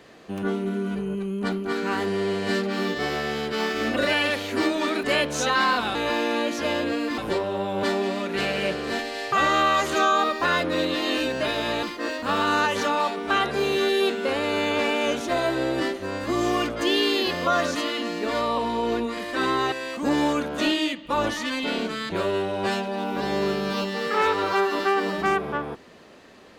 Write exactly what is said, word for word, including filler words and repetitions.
Požijou.